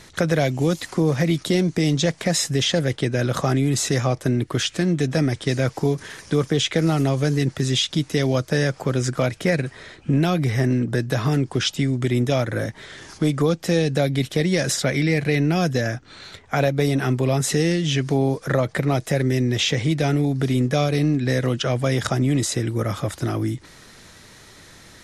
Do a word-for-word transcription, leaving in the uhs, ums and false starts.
قدرا گوت کو هریکیم پنجه کس د شبکه د لخانیون سیحاتن کشتن د دمکه دا کو دور پیشکرنا ناوندین پزشکی تیواته کورزگار کر ناگهن به دهان کشتی و بریندار وی گوت دا گیرکری اسرائیل رناده عربین امبولانس جبو راکرنا ترمین شهیدان و بریندارن لروج آوای خانیون سیلگورا خفتناوی